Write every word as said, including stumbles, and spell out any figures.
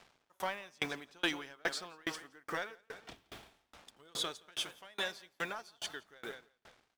financing, let me tell you, we have excellent rates for good credit. We also have special financing for not such good credit.